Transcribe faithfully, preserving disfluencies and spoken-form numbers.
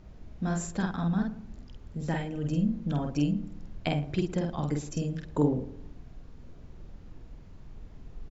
Master Ahmad, Zainuddin Nordin, and Peter Augustine Goh.